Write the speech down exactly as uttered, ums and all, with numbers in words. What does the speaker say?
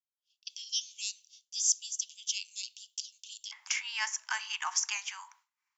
In the long run, this means the project might be completed three years ahead of schedule.